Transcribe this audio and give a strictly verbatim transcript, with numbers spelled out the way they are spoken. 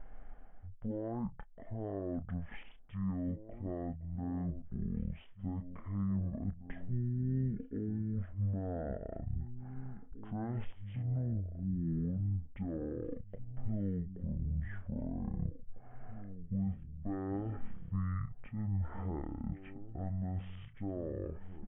bright cloud of steel-clad nobles, there came a tall old man, dressed in a worn, dark pilgrim's robe, with bare feet and head, and a staff